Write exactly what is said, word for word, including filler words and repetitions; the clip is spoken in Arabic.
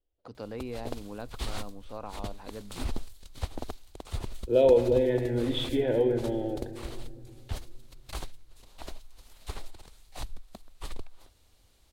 قتالية يعني، ملاكمة، مصارعة، الحاجات دي؟ لا والله يعني ماليش فيها قوي انا.